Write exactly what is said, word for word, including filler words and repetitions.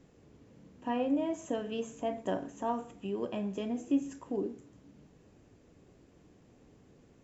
Pioneer Service Centre South View and Genesis School